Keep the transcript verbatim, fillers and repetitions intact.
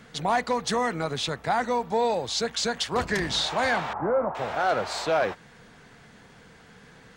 It's Michael Jordan of the Chicago Bulls, six six rookies. Slam. Beautiful. Out of sight.